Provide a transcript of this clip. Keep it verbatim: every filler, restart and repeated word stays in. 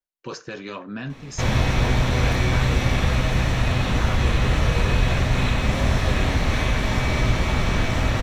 Posteriormente se nombró por el mar Egeo, lago de oro.